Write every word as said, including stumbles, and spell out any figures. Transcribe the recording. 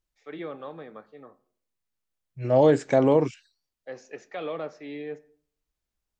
Frío, ¿no? Me imagino. No, es calor. Es, es calor así, es